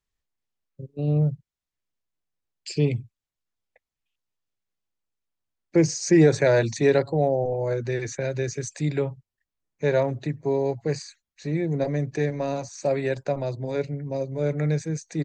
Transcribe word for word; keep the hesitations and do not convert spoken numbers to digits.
Mm, sí, pues sí, o sea, él sí era como de esa, de ese estilo. Era un tipo, pues sí, una mente más abierta, más moderno, más moderno en ese estilo.